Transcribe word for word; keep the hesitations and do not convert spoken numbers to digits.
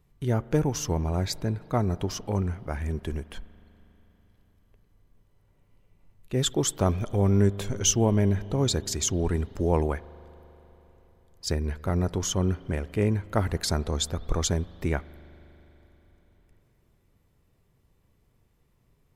ja perussuomalaisten kannatus on vähentynyt. Keskusta on nyt Suomen toiseksi suurin puolue. Sen kannatus on melkein kahdeksantoista prosenttia.